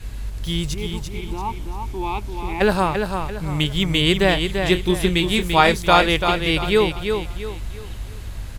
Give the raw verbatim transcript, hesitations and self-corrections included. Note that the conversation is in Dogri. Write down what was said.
की जे स्वाद शैल हा, मिगी मेद ऐ जे तुस मिगी फाइव स्टार रेटिंग देगेओ।